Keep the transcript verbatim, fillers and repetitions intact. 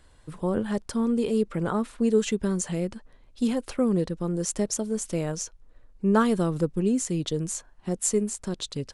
Paul had torn the apron off Widow Chupin's head. He had thrown it upon the steps of the stairs. Neither of the police agents had since touched it.